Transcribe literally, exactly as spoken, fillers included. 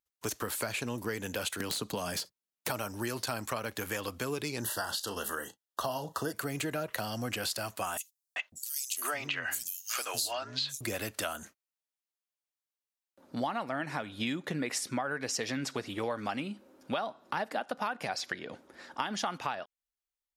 with professional-grade industrial supplies. Count on real-time product availability and fast delivery. Call, click Grainger dot com, or just stop by. Grainger, for the ones who get it done. Want to learn how you can make smarter decisions with your money? Well, I've got the podcast for you. I'm Sean Pyle.